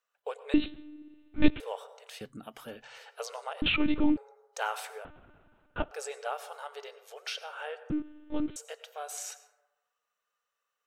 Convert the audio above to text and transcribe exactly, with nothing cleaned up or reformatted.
und nicht Mittwoch, den vierten April. Also nochmal Entschuldigung dafür. Abgesehen davon haben wir den Wunsch erhalten, uns etwas